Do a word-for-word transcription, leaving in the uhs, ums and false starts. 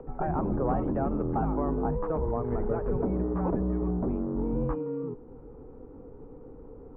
Alright, I'm gliding down to the platform. I still have a long way to go.